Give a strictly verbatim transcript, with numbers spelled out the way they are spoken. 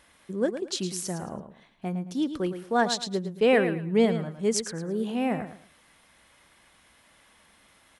look at you so, and deeply flushed to the very rim of his curly hair.